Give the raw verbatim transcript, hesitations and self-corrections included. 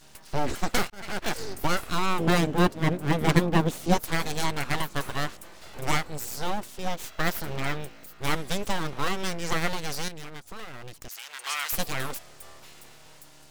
Ja, oh mein Gott, wir, wir haben, glaube ich, vier Tage hier in der Halle verbracht und wir hatten so viel Spaß und wir haben, wir haben Winter und Bäume in dieser Halle gesehen, die haben wir vorher noch nicht gesehen und das sieht ja aus.